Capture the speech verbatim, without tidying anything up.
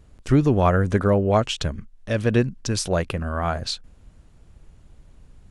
Through the water, the girl watched him, evident dislike in her eyes.